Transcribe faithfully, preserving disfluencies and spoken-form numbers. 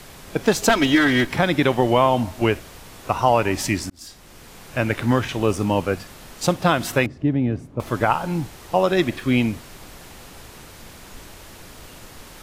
At this time of year, you kind of get overwhelmed with the holiday seasons and the commercialism of it. Sometimes Thanksgiving is the forgotten holiday between